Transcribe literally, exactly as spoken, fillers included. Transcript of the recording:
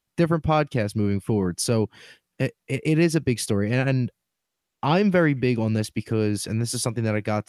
different podcasts moving forward. So it, it is a big story. And, and I'm very big on this because, and this is something that I got